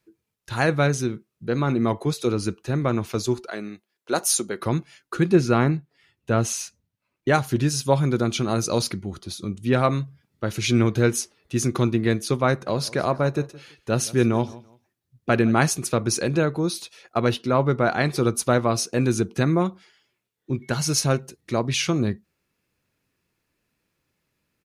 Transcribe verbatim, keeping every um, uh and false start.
teilweise, wenn man im August oder September noch versucht, einen Platz zu bekommen, könnte sein, dass ja für dieses Wochenende dann schon alles ausgebucht ist. Und wir haben bei verschiedenen Hotels diesen Kontingent so weit ausgearbeitet, dass wir noch bei den meisten zwar bis Ende August, aber ich glaube, bei eins oder zwei war es Ende September. Und das ist halt, glaube ich, schon eine